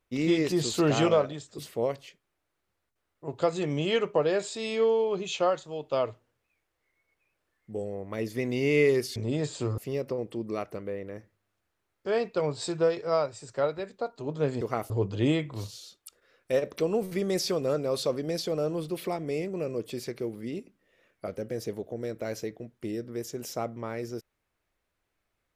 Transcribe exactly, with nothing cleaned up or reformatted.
Que, que Isso, os surgiu na cara, lista. os fortes. O Casemiro, parece, e o Richarlison voltaram. Bom, mas Vinícius, Nisso. Rafinha estão tudo lá também, né? É, então, esse daí, ah, esses caras devem estar tudo, né, E o Vi? Rafa. Rodrigo. É, porque eu não vi mencionando, né? Eu só vi mencionando os do Flamengo na notícia que eu vi. Eu até pensei, vou comentar isso aí com o Pedro, ver se ele sabe mais